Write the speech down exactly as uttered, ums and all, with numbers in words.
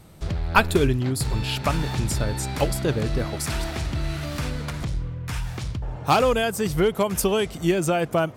Aktuelle News und spannende Insights aus der Welt der Haustechnik. Hallo und herzlich willkommen zurück. Ihr seid beim